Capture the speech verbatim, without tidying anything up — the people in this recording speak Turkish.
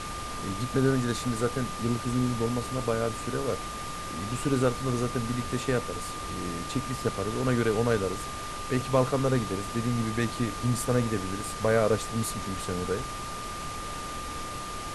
E, gitmeden önce de şimdi zaten yıllık iznimizin dolmasına bayağı bir süre var. E, bu süre zarfında da zaten birlikte şey yaparız. E, checklist yaparız. Ona göre onaylarız. Belki Balkanlara gideriz. Dediğim gibi belki Hindistan'a gidebiliriz. Bayağı araştırmışsın çünkü sen orayı.